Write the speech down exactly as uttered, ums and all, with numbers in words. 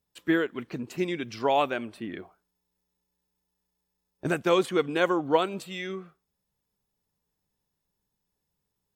Spirit would continue to draw them to you. And that those who have never run to you